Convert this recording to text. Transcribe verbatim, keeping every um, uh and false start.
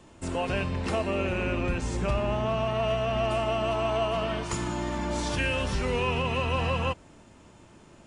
It's gonna cover the sky.